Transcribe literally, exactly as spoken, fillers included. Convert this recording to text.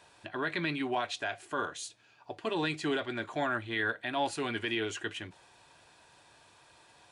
I recommend you watch that first. I'll put a link to it up in the corner here and also in the video description.